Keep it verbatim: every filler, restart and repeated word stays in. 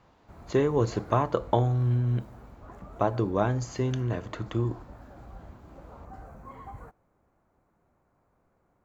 There was but on but one thing left to do.